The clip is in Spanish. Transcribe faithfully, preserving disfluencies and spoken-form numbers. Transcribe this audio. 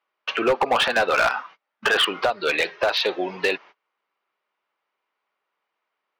postuló como senadora, resultando electa según del